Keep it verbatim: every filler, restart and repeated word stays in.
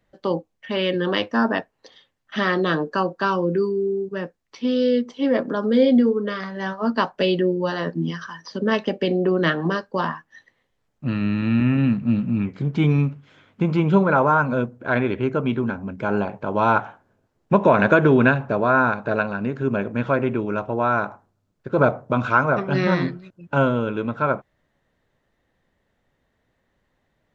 ตกเทรนด์หรือไม่ก็แบบหาหนังเก่าๆดูแบบที่ที่แบบเราไม่ได้ดูนานแล้วก็กลับไปดูอะไรแบบเนี้ยค่ะส่วนมากจะเป็นดูหนังมากกว่าอืมอืมอืมจริงๆจริงๆช่วงเวลาว่างเออไอ้เด็กพี่ก็มีดูหนังเหมือนกันแหละแต่ว่าเมื่อก่อนนะก็ดูนะแต่ว่าแต่หลังๆนี่คือเหมือนกับไม่ค่อยได้ดูแล้วเพราะว่าแล้วก็แบบบางครั้งแบบเออทำงานั่งนเออหรือมันก็แบบ